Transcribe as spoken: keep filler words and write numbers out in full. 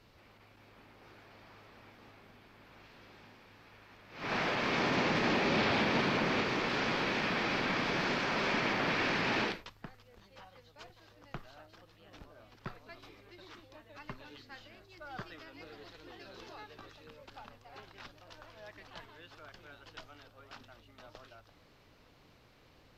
Jakoś tak wyszło, akurat zaczerwony ojciec tam zimna woda.